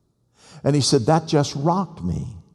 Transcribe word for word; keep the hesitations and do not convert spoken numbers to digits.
And he said, that just rocked me.